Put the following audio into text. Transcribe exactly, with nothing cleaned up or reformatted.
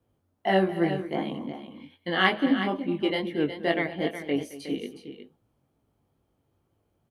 everything. And I can help you get into a better headspace too.